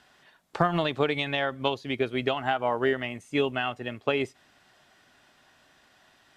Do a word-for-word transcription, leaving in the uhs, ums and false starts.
permanently putting in there, mostly because we don't have our rear main seal mounted in place.